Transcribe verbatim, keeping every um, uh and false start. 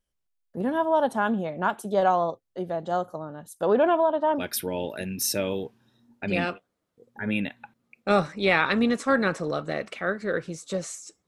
we don't have a lot of time here, not to get all evangelical on us, but we don't have a lot of time. Flex role. And so, I mean, yep. I mean, oh yeah. I mean, it's hard not to love that character. He's just,